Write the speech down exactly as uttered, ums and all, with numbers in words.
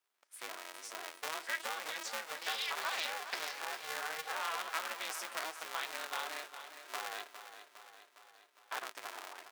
feelings like, well, if you're going into it, alright, I'm gonna be super open-minded about it, but I don't think I'm gonna like